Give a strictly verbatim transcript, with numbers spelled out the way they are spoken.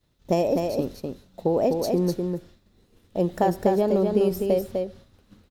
Te echin, ku echin. En castellano dice